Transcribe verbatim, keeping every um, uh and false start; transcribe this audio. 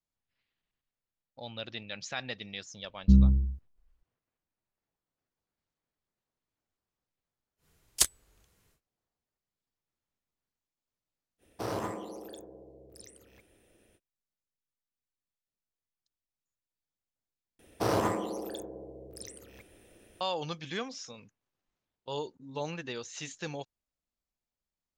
Onları dinliyorum. Sen ne dinliyorsun yabancıda? Aa, onu biliyor musun? O Lonely Day, o System of